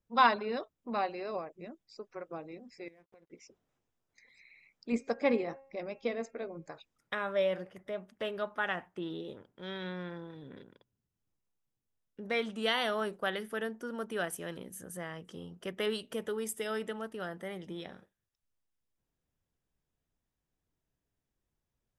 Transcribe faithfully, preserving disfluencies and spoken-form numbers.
Válido, válido, válido, súper válido, sí, de acuerdísimo. Listo, querida, ¿qué me quieres preguntar? A ver, ¿qué te tengo para ti? Mm, del día de hoy, ¿cuáles fueron tus motivaciones? O sea, ¿qué, qué te vi, qué tuviste hoy de motivante en el día?